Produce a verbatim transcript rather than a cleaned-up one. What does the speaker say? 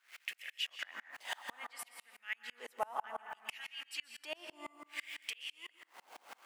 with your children. I want to just remind you as well, I'm going to be coming to Dayton. Dayton,